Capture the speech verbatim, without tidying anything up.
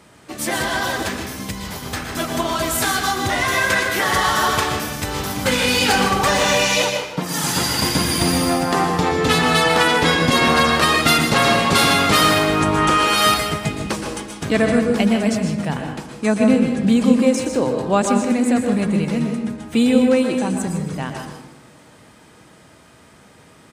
The voice of America, V O A. 여러분 안녕하십니까? 여기는 미국의 수도 워싱턴에서 보내드리는 V O A 방송입니다.